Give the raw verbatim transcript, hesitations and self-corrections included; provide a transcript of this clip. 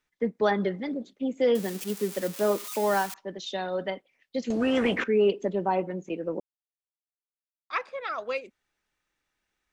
this blend of vintage pieces and pieces that are built for us for the show that just really create such a vibrancy to the world. I cannot wait